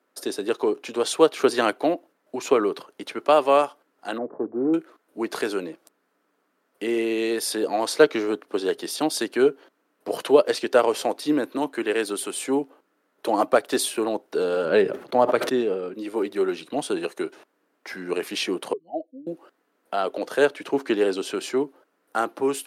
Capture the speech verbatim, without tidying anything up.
C'est-à-dire que tu dois soit choisir un camp ou soit l'autre. Et tu peux pas avoir un entre-deux où être raisonné. Et c'est en cela que je veux te poser la question, c'est que pour toi, est-ce que tu as ressenti maintenant que les réseaux sociaux t'ont impacté selon euh, allez, t'ont impacté euh, niveau idéologiquement, c'est-à-dire que tu réfléchis autrement, ou au contraire, tu trouves que les réseaux sociaux imposent